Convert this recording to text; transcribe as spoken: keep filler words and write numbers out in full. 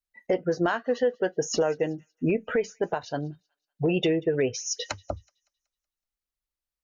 It was marketed with the slogan, "You press the button, we do the rest".